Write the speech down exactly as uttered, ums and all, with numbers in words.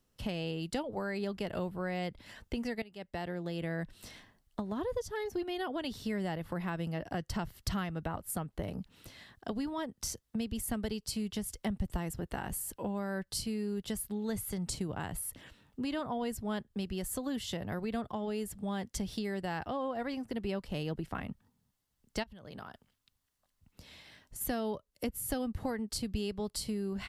okay. Don't worry. You'll get over it. Things are going to get better later. A lot of the times we may not want to hear that if we're having a, a tough time about something. Uh, we want maybe somebody to just empathize with us or to just listen to us. We don't always want maybe a solution, or we don't always want to hear that, oh, everything's going to be okay. You'll be fine. Definitely not. So it's so important to be able to